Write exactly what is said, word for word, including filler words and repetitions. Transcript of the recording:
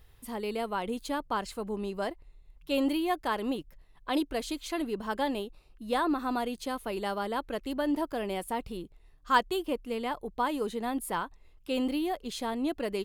झालेल्या वाढीच्या पार्श्वभूमीवर केंद्रीय कार्मिक आणि प्रशिक्षण विभागाने या महामारीच्या फैलावाला प्रतिबंध करण्यासाठी हाती घेतलेल्या उपाययोजनांचा केंद्रीय ईशान्य प्रदेश